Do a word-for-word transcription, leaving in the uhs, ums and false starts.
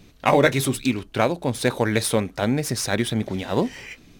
¿Ahora que sus ilustrados consejos les son tan necesarios a mi cuñado?